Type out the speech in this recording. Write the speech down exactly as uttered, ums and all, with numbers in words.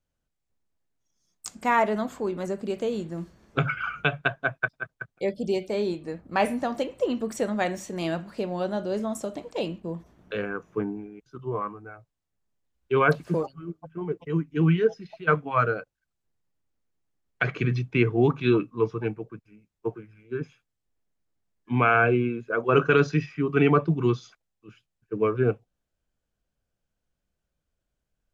Cara, eu não fui, mas eu queria ter ido. Eu queria ter ido. Mas então tem tempo que você não vai no cinema, porque Moana dois lançou tem tempo. É, foi no início do ano, né? Eu acho que esse Foi. foi o filme. Eu, eu ia assistir agora aquele de terror que lançou tem pouco de, poucos dias, mas agora eu quero assistir o do Ney Matogrosso. Tu chegou a ver?